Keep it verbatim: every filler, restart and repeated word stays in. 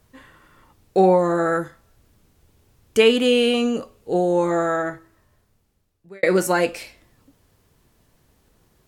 or dating, or where it was like